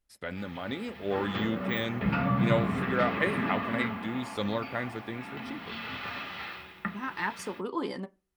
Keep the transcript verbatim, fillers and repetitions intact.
spend the money, or you can, you know, figure out, hey, how can I do similar kinds of things for cheaper? Yeah, absolutely. And the